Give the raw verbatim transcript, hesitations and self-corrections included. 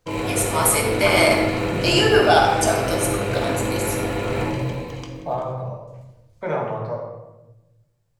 に済ませて、で夜はちゃんとつく感じです。あの、普段はと